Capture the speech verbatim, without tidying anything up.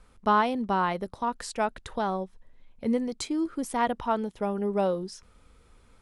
By and by the clock struck twelve, and then the two who sat upon the throne arose.